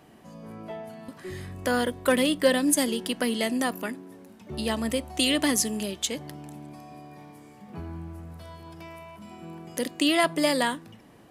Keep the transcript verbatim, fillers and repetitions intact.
तर कढई गरम झाली की पहिल्यांदा आपण यामध्ये तीळ भाजून घ्यायचे। तर तीळ आपल्याला